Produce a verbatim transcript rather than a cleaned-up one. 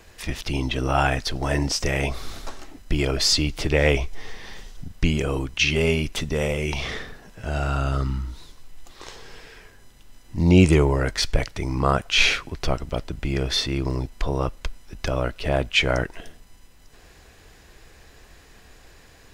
fifteenth of July, it's a Wednesday. B O C today, B O J today. Um, neither were expecting much. We'll talk about the B O C when we pull up the dollar C A D chart.